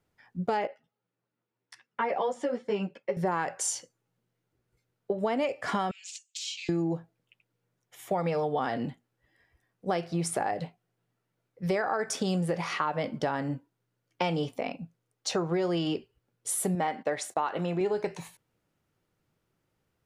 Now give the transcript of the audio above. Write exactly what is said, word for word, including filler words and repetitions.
But I also think that when it comes to Formula One, like you said, there are teams that haven't done anything to really cement their spot. I mean, we look at the